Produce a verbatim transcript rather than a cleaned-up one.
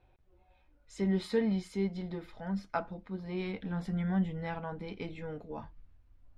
C'est le seul lycée d'Île-de-France à proposer l'enseignement du néerlandais et du hongrois.